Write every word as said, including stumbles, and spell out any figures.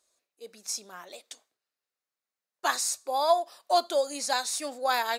et puis ti malet. Passeport, autorisation voyage